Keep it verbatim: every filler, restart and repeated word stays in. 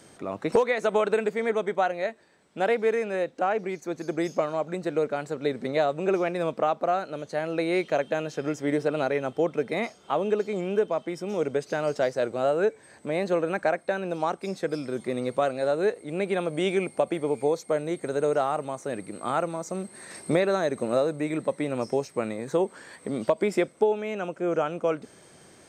Okay okay அப்போ ஒரு ரெண்டு ஃபீமேல் பப்பி பாருங்க. நிறைய பேர் இந்த டாய் ப்ரீட்ஸ் வச்சுட்டு ப்ரீட் பண்ணணும் அப்படின்னு சொல்லிட்டு ஒரு கான்செப்ட்டில் இருப்பீங்க. அவங்களுக்கு வேண்டி நம்ம ப்ராப்பராக நம்ம சேனல்லையே கரெக்டான ஷெட்யூல்ஸ் வீடியோஸ் எல்லாம் நிறைய நான் போட்டிருக்கேன். அவங்களுக்கு இந்த பப்பீஸும் ஒரு பெஸ்ட்டான ஒரு சாய்ஸாக இருக்கும். அதாவது நம்ம ஏன் சொல்கிறேன்னா கரெக்டான இந்த மார்க்கிங் ஷெட்யூல் இருக்குது. நீங்கள் பாருங்கள், அதாவது இன்றைக்கி நம்ம பீகிள் பப்பி இப்போ போஸ்ட் பண்ணி கிட்டத்தட்ட ஒரு ஆறு மாதம் இருக்கும். ஆறு மாதம் மேலே தான் இருக்கும். அதாவது பீகிள் பப்பி நம்ம போஸ்ட் பண்ணி. ஸோ பப்பீஸ் எப்போவுமே நமக்கு ஒரு அன்குவாலிட்டி